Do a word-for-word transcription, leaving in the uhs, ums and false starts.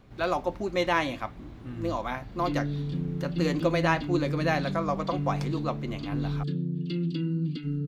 แล้วเราก็พูดไม่ได้ไงครับนึกออกไหมนอกจากจะเตือนก็ไม่ได้พูดอะไรก็ไม่ได้แล้วก็เราก็ต้องปล่อยให้ลูกเราเป็นอย่างนั้นแหละครับ